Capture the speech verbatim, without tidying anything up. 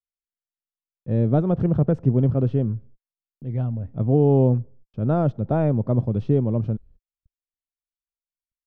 ואז הם מתחילים לחפש כיוונים חדשים. לגמרי. עברו שנה, שנתיים, או כמה חודשים, או לא משנה.